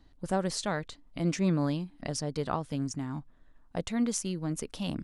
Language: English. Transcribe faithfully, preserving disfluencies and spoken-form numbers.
Without a start, and dreamily, as I did all things now, I turned to see whence it came.